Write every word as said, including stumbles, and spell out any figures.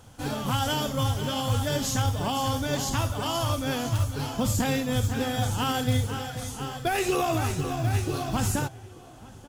حرم رایای شبهام شبهام حسین ابن علی بگو بابا حسن